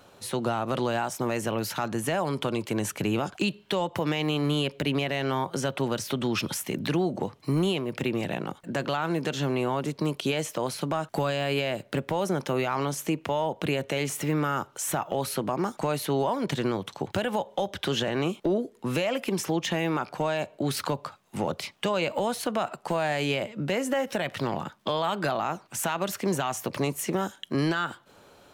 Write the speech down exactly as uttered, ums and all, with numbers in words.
su ga vrlo jasno vezali uz ha de ze, on to niti ne skriva i to po meni nije primjereno za tu vrstu dužnosti. Drugo, nije mi primjereno da glavni državni odvjetnik jest osoba koja je prepoznata u javnosti po prijateljstvima sa osobama koje su u ovom trenutku prvo optuženi u velikim slučajevima koje USKOK vodi. To je osoba koja je, bez da je trepnula, lagala saborskim zastupnicima na